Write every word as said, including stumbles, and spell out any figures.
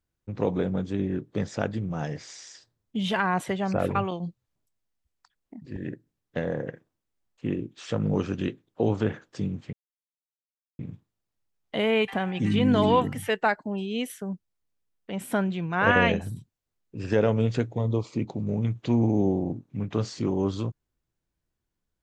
um problema de pensar demais, Já, você já me sabe? falou. De, é, que chamam hoje de overthinking. Eita, amigo, de novo que E você tá com isso, pensando demais. é, geralmente é quando eu fico muito, muito ansioso